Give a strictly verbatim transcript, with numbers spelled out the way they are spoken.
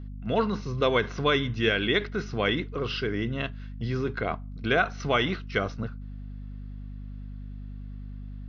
Можно создавать свои диалекты, свои расширения языка для своих частных